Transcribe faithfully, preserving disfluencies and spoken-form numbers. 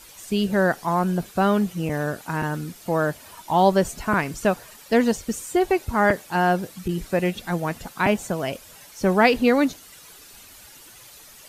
see her on the phone here um, for all this time. So there's a specific part of the footage I want to isolate. So right here, when